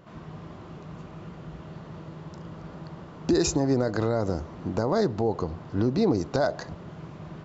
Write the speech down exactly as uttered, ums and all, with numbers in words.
песня винограда давай боком любимый так